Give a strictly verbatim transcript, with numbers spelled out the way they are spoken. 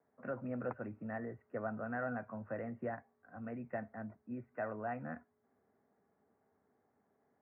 Otros miembros originales que abandonaron la conferencia American and East Carolina